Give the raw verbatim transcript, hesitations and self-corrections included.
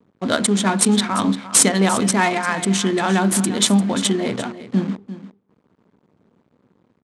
的，就是要经常闲聊一下呀，就是聊聊自己的生活之类的。嗯嗯。